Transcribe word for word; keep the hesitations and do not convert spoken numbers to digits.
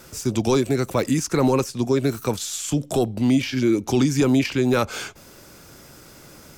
se dogoditi nekakva iskra, mora se dogoditi nekakav sukob, miš, kolizija mišljenja.